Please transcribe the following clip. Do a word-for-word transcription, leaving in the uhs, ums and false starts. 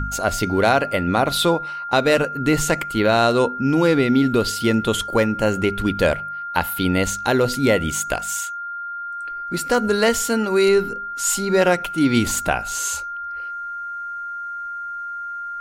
asegurar en marzo haber desactivado nueve mil doscientas cuentas de Twitter afines a los yihadistas. We start the lesson with ciberactivistas.